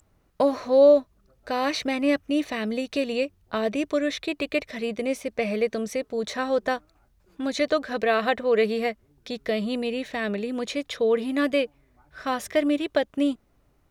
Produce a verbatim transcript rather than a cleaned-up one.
ओहो! काश मैंने अपनी फैमिली के लिए "आदिपुरुष" की टिकट खरीदने से पहले तुमसे पूछा होता। मुझे तो घबराहट हो रही है कि कहीं मेरी फैमिली मुझे छोड़ ही न दे, खासकर मेरी पत्नी।